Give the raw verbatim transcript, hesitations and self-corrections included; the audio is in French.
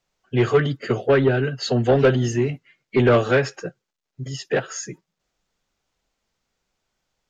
Les reliques royales sont vandalisées et leurs restes dispersés.